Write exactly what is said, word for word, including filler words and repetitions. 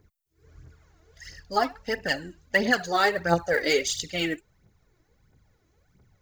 Like Pippin, they had lied about their age to gain